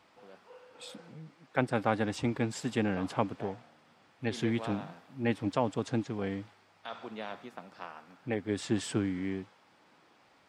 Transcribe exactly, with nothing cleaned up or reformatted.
刚才大家的心跟世间的人差不多，那是一种那种造作称之为那个是属于